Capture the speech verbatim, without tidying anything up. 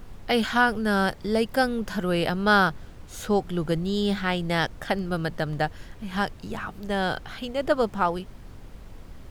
ꯑꯩꯍꯥꯛꯅ ꯂꯩꯀꯪ ꯊꯔꯣꯏ ꯑꯃ ꯁꯣꯛꯂꯨꯒꯅꯤ ꯍꯥꯏꯅ ꯈꯟꯕ ꯃꯇꯝꯗ ꯑꯩꯍꯥꯛ ꯌꯥꯝꯅ ꯍꯩꯅꯗꯕ ꯐꯥꯎꯢ ꯫